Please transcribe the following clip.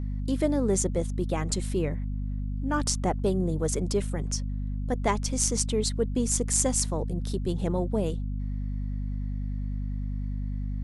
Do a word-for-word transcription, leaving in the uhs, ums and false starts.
Even Elizabeth began to fear. Not that Bingley was indifferent, but that his sisters would be successful in keeping him away.